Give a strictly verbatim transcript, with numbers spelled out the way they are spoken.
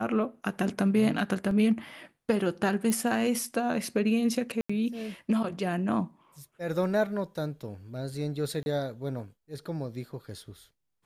darlo, a tal también, a tal también, pero tal vez a esta experiencia que vi, Sí. no, ya no. Perdonar no tanto, más bien yo sería, bueno, es como dijo Jesús.